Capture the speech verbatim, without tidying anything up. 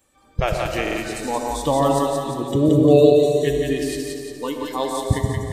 Passengers, mark the stars in the dual role in this lighthouse picnic.